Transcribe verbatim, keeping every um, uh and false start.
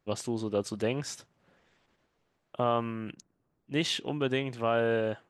was du so dazu denkst. Ähm, Nicht unbedingt, weil